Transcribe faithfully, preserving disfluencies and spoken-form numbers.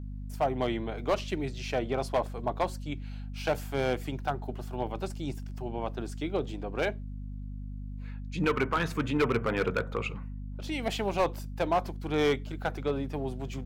I moim gościem jest dzisiaj Jarosław Makowski, szef think tanku Platformy Obywatelskiej, Instytutu Obywatelskiego. Dzień dobry. Dzień dobry Państwu, dzień dobry Panie redaktorze. Zacznijmy właśnie może od tematu, który kilka tygodni temu wzbudził